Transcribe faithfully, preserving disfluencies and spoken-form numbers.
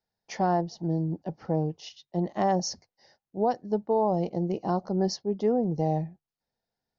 tribesmen approached and asked what the boy and the alchemist were doing there.